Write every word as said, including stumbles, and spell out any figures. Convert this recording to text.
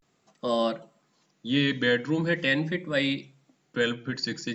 और ये बेडरूम है ten feet by twelve feet six inch